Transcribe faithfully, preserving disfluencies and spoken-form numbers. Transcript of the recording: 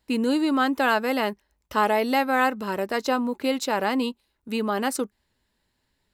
तिनूय विमानतळांवेल्यान थारायल्ल्या वेळार भारताच्या मुखेल शारांनी विमानां सुट्टात.